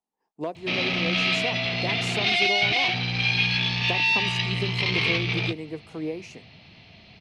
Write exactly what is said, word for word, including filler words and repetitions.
Love your neighbor as yourself. That sums it all up. That comes even from the very beginning of creation.